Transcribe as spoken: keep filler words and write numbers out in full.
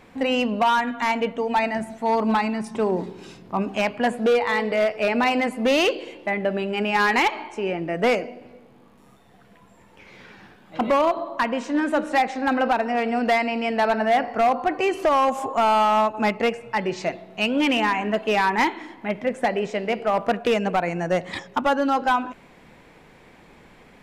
three, one and two minus four minus two. അപ്പം a plus b and a minus b രണ്ടും ഇങ്ങനെയാണ് ചെയ്യേണ്ടത്. അപ്പോൾ അഡീഷനും സബ്സ്ട്രാക്ഷനും നമ്മൾ പറഞ്ഞു കഴിഞ്ഞു. ദെൻ ഇനി എന്താ പറഞ്ഞത്? Properties of matrix addition. എങ്ങനെയാ എന്തൊക്കെയാണ് മെട്രിക്സ് അഡീഷന്റെ പ്രോപ്പർട്ടി എന്ന് പറയുന്നത്? അപ്പോൾ അത് നോക്കാം.